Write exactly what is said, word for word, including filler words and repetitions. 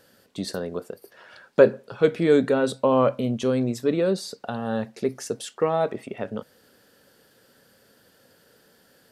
do something with it. But hope you guys are enjoying these videos. Uh, click subscribe if you have not.